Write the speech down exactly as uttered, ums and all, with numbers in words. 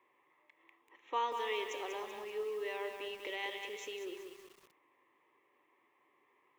Father, it's Alamu. We are be glad to see you.